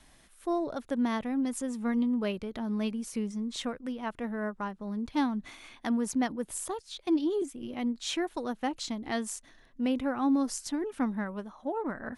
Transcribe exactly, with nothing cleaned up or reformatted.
Full of the matter, Missus Vernon waited on Lady Susan shortly after her arrival in town, and was met with such an easy and cheerful affection as made her almost turn from her with horror.